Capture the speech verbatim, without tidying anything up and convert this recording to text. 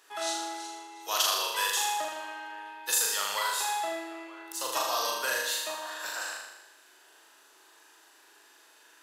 Watch out, little bitch. This is Young West. So pop out, little bitch.